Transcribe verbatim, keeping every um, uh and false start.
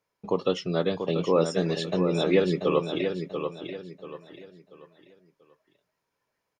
Egonkortasunaren jainkoa zen eskandinaviar mitologian.